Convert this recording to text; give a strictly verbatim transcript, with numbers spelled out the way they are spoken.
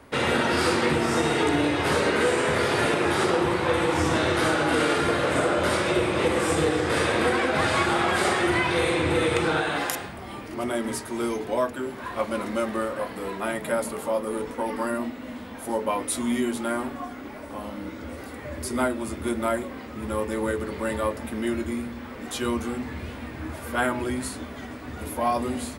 My name is Khalil Barker. I've been a member of the Lancaster Fatherhood Program for about two years now. Um, tonight was a good night. You know, they were able to bring out the community, the children, the families, the fathers.